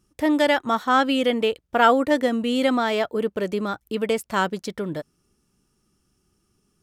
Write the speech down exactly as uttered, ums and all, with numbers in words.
തീർത്ഥങ്കര മഹാവീരന്റെ പ്രൗഢഗംഭീരമായ ഒരു പ്രതിമ ഇവിടെ സ്ഥാപിച്ചിട്ടുണ്ട്.